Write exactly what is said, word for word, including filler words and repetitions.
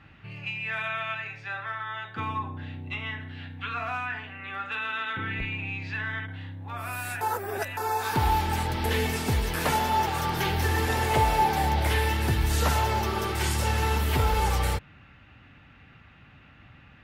eyes am I going blind? You're the reason why.